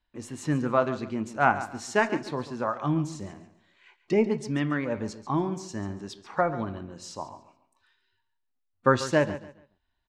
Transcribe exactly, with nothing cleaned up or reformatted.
is the sins of others against us. The second source is our own sin. David's memory of his own sins is prevalent in this psalm. Verse seven,